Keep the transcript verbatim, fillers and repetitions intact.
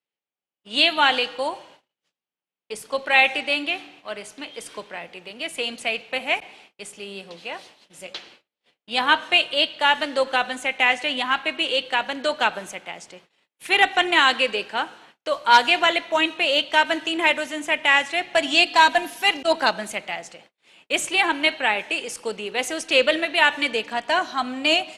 ये वाले को इसको प्रायोरिटी देंगे और इसमें इसको प्रायोरिटी देंगे, सेम साइड पे है इसलिए ये हो गया Z। यहाँ पे एक कार्बन दो कार्बन से अटैच्ड है, यहाँ पे भी एक कार्बन दो कार्बन से अटैच्ड है। फिर अपन ने आगे देखा तो आगे वाले पॉइंट पे एक कार्बन तीन हाइड्रोजन से अटैच्ड है, पर ये कार्बन फिर दो कार्बन से अटैच्ड है, इसलिए हमने प्रायोरिटी इसको दी। वैसे उस टेबल में भी आपने देखा था हमने